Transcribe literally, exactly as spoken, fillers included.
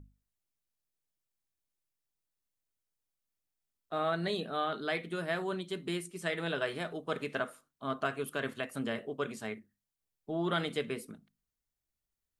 आ, नहीं, लाइट जो है वो नीचे बेस की साइड में लगाई है, ऊपर की तरफ, अ, ताकि उसका रिफ्लेक्शन जाए ऊपर की साइड, पूरा नीचे बेस में।